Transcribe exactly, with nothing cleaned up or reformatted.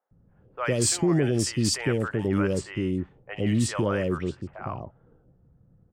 So I, I assume we're going to see Stanford and U S C and U C L A versus Cal.